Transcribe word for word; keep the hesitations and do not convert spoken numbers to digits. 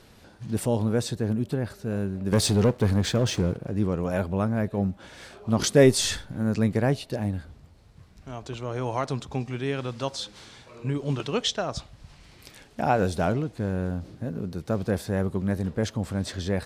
De volgende wedstrijd tegen Utrecht, de wedstrijd erop tegen Excelsior, die worden wel erg belangrijk om nog steeds aan het linkerrijtje te eindigen. Nou, het is wel heel hard om te concluderen dat dat nu onder druk staat. Ja, dat is duidelijk. Uh, dat, dat betreft heb ik ook net in de persconferentie gezegd.